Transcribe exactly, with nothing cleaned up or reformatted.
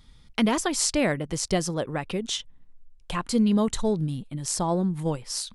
And as I stared at this desolate wreckage, Captain Nemo told me in a solemn voice,